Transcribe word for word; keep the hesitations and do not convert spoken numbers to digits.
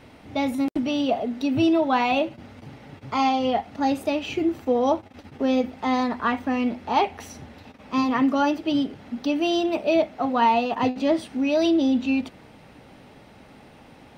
there's going to be giving away a PlayStation four with an iPhone X, and I'm going to be giving it away. I just really need you to